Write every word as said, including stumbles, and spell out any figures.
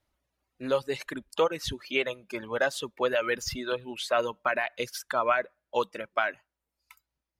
Los descriptores sugieren que el brazo puede haber sido usado para excavar o trepar.